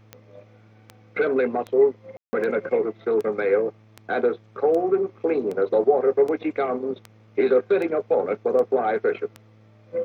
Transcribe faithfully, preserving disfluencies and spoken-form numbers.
trimly muscled, but in a coat of silver mail, and as cold and clean as the water from which he comes, he's a fitting opponent for the fly fisher.